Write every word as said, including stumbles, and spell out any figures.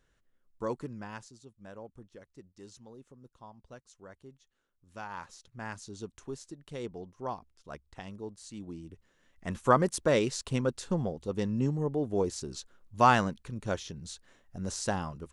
Broken masses of metal projected dismally from the complex wreckage. Vast masses of twisted cable dropped like tangled seaweed, and from its base came a tumult of innumerable voices, violent concussions, and the sound of